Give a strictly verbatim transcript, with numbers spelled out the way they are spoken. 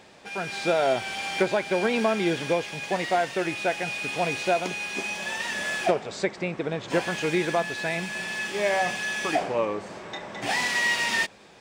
Difference, because uh, like the ream I'm using goes from twenty-five thirty seconds to twenty-seven, so it's a sixteenth of an inch difference. Are these about the same? Yeah, pretty close.